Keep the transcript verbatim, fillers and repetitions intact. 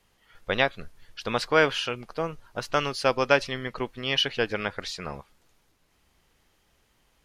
Понятно, что Москва и Вашингтон останутся обладателями крупнейших ядерных арсеналов.